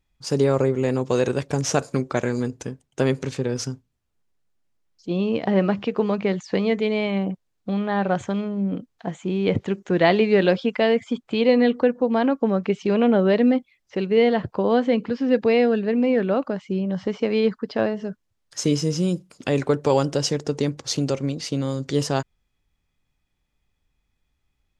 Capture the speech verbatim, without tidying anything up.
Sería horrible no poder descansar nunca realmente. También prefiero eso. Sí, además que como que el sueño tiene una razón así estructural y biológica de existir en el cuerpo humano, como que si uno no duerme, se olvida de las cosas, incluso se puede volver medio loco, así, no sé si había escuchado eso. Sí, sí, sí. El cuerpo aguanta cierto tiempo sin dormir, si no empieza